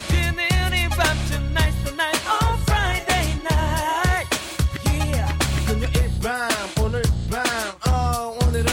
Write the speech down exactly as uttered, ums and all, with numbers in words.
Feeling it from tonight's the night on Friday night. Yeah. 그녀의 밤 오늘 밤 어 오늘은